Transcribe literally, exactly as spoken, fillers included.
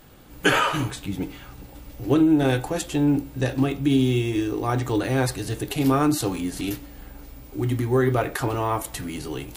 Excuse me. One uh, question that might be logical to ask is, if it came on so easy, would you be worried about it coming off too easily?